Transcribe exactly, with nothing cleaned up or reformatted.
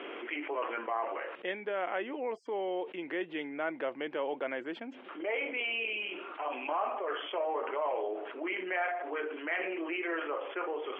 people of Zimbabwe. And uh, are you also engaging non-governmental organizations? Maybe a month or so ago, we met with many leaders of civil